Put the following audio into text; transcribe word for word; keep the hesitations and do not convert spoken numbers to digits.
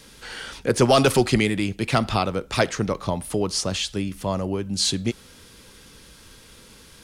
It's a wonderful community. Become part of it. Patreon.com forward slash the final word and submit.